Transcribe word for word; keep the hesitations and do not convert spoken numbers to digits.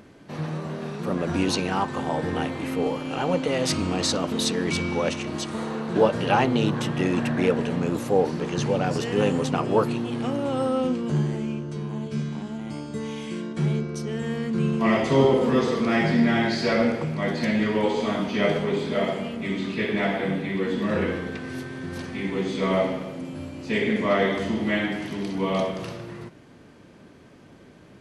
from abusing alcohol the night before. And I went to asking myself a series of questions. What did I need to do to be able to move forward? Because what I was doing was not working. On October first of nineteen ninety-seven, my ten-year-old son Jeff was uh, he was kidnapped and he was murdered. He was uh, taken by two men to uh,